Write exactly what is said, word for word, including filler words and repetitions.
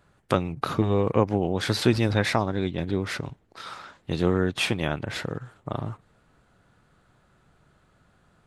本科，呃不，我是最近才上的这个研究生，也就是去年的事儿啊。